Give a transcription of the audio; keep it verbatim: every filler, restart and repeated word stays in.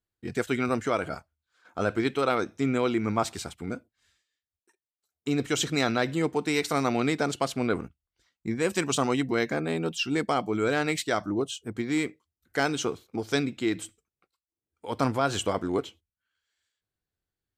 Γιατί αυτό γινόταν πιο αργά. Αλλά επειδή τώρα είναι όλοι με μάσκες, ας πούμε, είναι πιο συχνή ανάγκη, οπότε η έξτρα αναμονή ήταν σπάσιμο νεύρων. Η δεύτερη προσαρμογή που έκανε είναι ότι σου λέει πάρα πολύ ωραία, αν έχεις και Apple Watch, επειδή κάνεις authenticate όταν βάζεις το Apple Watch,